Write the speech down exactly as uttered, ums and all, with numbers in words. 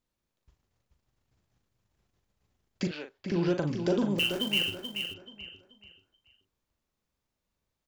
Ты же, ты уже там додумал, додумал, додумал.